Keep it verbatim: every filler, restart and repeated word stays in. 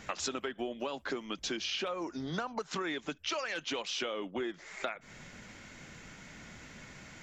And a big warm welcome to show number three of the Jolly O Josh show with that